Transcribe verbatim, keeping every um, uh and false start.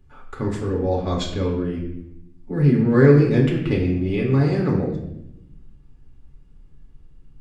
comfortable hostelry where he royally entertained me and my animals.